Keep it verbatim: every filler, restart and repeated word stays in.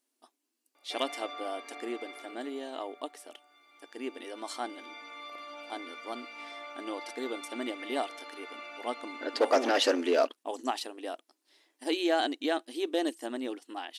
شرتها بتقريبا ثمانية أو أكثر تقريبا، إذا ما خان خان الظن أنه تقريبا ثمانية مليار تقريبا، ورقم أتوقع اثنا عشر مليار أو اثنا عشر مليار. هي هي بين الثمانية والثمانية